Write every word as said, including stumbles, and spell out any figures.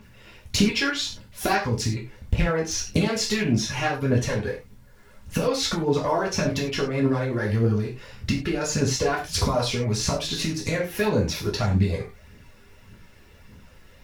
Teachers, faculty, parents, and students have been attending. Those schools are attempting to remain running regularly. D P S has staffed its classroom with substitutes and fill-ins for the time being.